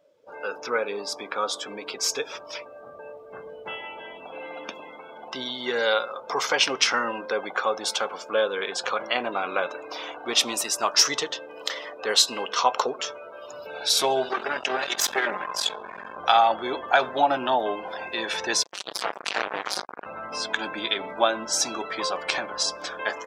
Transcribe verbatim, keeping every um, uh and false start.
the thread is, because to make it stiff. The uh, professional term that we call this type of leather is called enamel leather, which means it's not treated. There's no top coat. So we're going to do an experiment. Uh, we, I want to know if this piece of canvas is going to be a one single piece of canvas. I